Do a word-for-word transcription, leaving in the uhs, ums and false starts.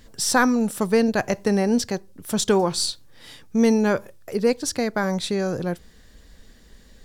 sammen forventer, at den anden skal forstå os. Men når et ægteskab er arrangeret, eller